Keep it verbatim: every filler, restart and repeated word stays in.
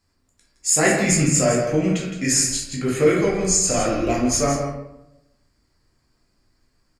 Seit diesem Zeitpunkt ist die Bevölkerungszahl langsam